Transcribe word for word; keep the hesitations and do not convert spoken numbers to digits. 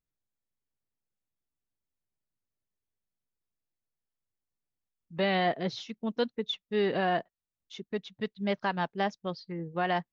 Ben, euh, je suis contente que tu peux, euh, tu- que tu peux te mettre à ma place parce que voilà.